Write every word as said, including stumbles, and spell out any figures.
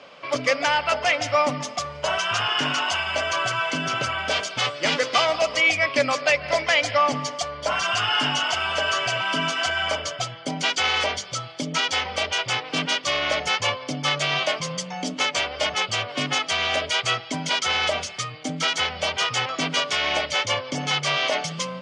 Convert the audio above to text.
Porque nada tengo. Y aunque todos digan que no te convengo,